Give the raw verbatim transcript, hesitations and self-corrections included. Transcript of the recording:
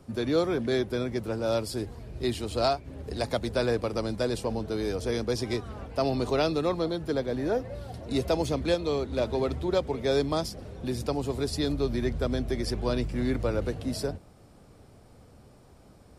Interior, en vez de tener que trasladarse ellos a las capitales departamentales o a Montevideo. O sea que me parece que estamos mejorando enormemente la calidad y estamos ampliando la cobertura porque además les estamos ofreciendo directamente que se puedan inscribir para la pesquisa.